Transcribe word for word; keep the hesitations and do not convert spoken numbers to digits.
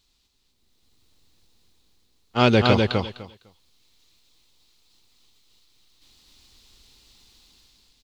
Ah, d'accord. Ah, d'accord.